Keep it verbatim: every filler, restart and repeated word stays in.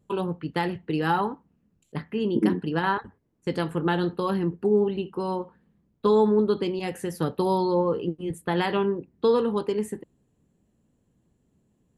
los hospitales privados, las clínicas privadas, se transformaron todas en público, todo el mundo tenía acceso a todo, instalaron, todos los hoteles se